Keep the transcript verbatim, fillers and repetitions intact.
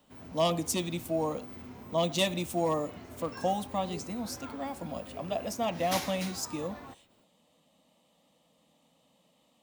longevity for longevity for for Cole's projects. They don't stick around for much. I'm not. That's not downplaying his skill.